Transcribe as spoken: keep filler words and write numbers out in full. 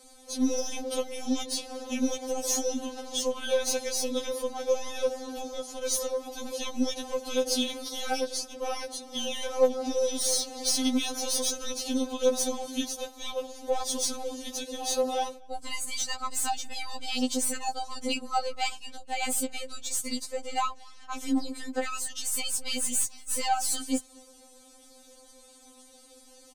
cinquenta mil e muito profundo sobre essa questão da reforma agrária da florestal, que é muito importante que haja esse debate e alguns segmentos da sociedade que não puderam ser ouvidos na Câmara possam ser ouvidos aqui no Senado. O presidente da Comissão de Meio Ambiente, senador Rodrigo Hollenberg, do P S B do Distrito Federal, afirmou que um prazo de seis meses será suficiente.